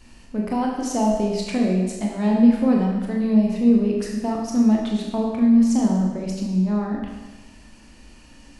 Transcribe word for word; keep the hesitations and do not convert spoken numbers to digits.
We caught the southeast trades, and ran before them for nearly three weeks without so much as altering a sail or bracing a yard.